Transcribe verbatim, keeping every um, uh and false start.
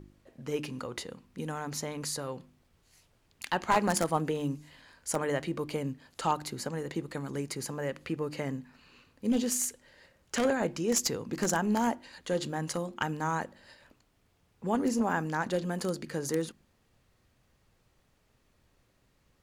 they can go to. You know what I'm saying? So I pride myself on being somebody that people can talk to, somebody that people can relate to, somebody that people can, you know, just tell their ideas to, because I'm not judgmental. I'm not, one reason why I'm not judgmental is because there's